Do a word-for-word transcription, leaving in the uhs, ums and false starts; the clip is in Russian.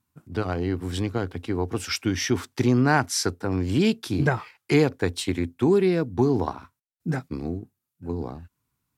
Да, и возникают такие вопросы, что еще в тринадцатом веке да. эта территория была. Да. Ну, была.